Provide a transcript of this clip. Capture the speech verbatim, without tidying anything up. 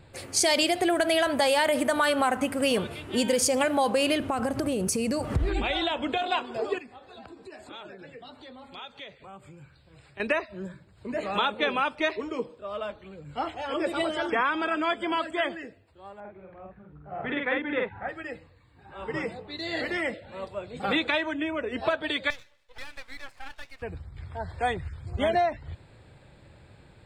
ശരീരത്തിലുടനീളം ദയാരഹിതമായി മർദ്ദിക്കുകയും ഈ ദൃശ്യങ്ങൾ മൊബൈലിൽ പകർത്തുകയും ചെയ്തു. ക്യാമറ നോക്കി മാഫ്കെ പിടി കൈ പിടി നീ കൈ വിട് നീ വിട് ഇപ്പൊ പിടി കൈ വീഡിയോ സ്റ്റാർട്ട് ആക്കിയിട്ട്